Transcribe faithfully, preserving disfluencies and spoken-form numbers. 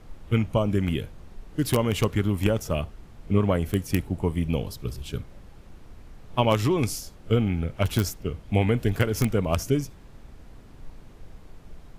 în pandemie. Câți oameni și-au pierdut viața în urma infecției cu covid nouăsprezece. Am ajuns în acest moment în care suntem astăzi